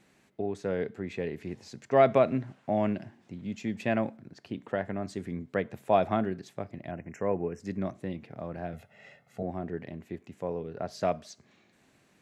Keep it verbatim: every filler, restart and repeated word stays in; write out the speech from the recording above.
Also appreciate it if you hit the subscribe button on the YouTube channel. Let's keep cracking on, see if we can break the five hundred. It's fucking out of control, boys. Did not think I would have four hundred fifty followers, uh, subs